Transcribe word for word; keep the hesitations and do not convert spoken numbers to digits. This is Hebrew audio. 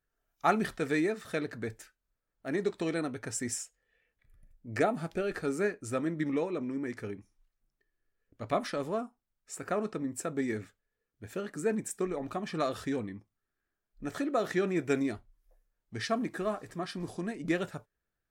על מכתבי יב חלק ב'. אני דוקטור אילן אבקסיס. גם הפרק הזה זמין במלואו למנויים העיקריים. בפעם שעברה סקרנו את הממצא ביב. בפרק זה נצלול לעומקם של הארכיונים. נתחיל בארכיון ידניה, ושם נקרא את מה שמכונה איגרת הפ...